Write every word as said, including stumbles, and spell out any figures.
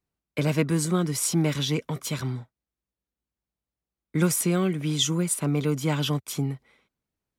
Elle avait besoin de s'immerger entièrement. L'océan lui jouait sa mélodie argentine,